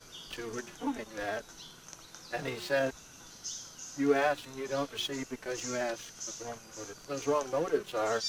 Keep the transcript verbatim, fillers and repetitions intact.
two were doing that. And he said, you ask and you don't receive because you ask with wrong motives. Those wrong motives are